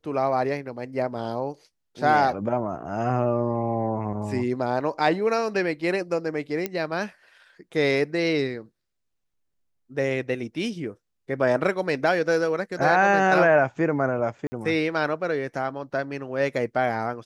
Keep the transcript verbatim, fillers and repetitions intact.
postulado varias y no me han llamado. O sea, mierda, mano. Sí, mano. Hay una donde me quieren, donde me quieren llamar, que es de, de, de litigio, que me habían recomendado. Yo te, ¿te acuerdas que yo te había Ah, comentado? la de la firma, la de la firma. Sí, mano, pero yo estaba montado en mi nube que ahí pagaban. O